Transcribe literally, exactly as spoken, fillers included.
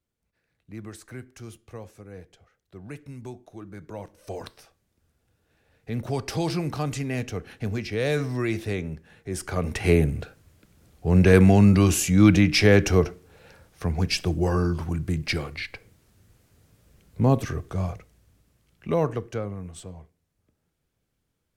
Liber Scriptus proferator, the written book will be brought forth. In quototum continetur, in which everything is contained. Unde mundus judicetur, from which the world will be judged. Mother of God, Lord, look down on us all.